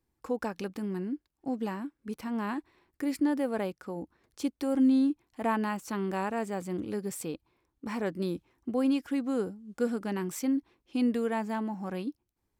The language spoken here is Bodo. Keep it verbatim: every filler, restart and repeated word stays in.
खौ गाग्लोबदोंमोन, अब्ला बिथाङा कृष्णदेवरायखौ चित्तौड़नि राणा सांगा राजाजों लोगोसे भारतनि बयनिख्रुइबो गोहो गोनांसिन हिन्दू राजा महरै